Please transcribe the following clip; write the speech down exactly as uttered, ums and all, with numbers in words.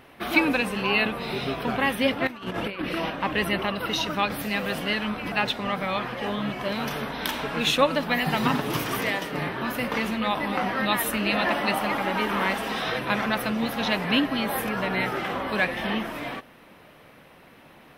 Filme brasileiro, foi um prazer pra mim ter apresentado no Festival de Cinema Brasileiro, em cidades como Nova York, que eu amo tanto. E o show da Vanessa Marta foi um sucesso, né? Com certeza o, no, o nosso cinema está crescendo cada vez mais. A nossa música já é bem conhecida, né, por aqui.